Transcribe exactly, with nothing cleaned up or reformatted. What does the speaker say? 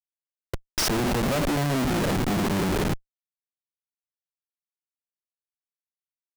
Se hizo rápidamente